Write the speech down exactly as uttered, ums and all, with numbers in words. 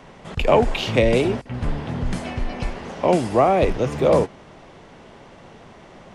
Okay. All right, let's go.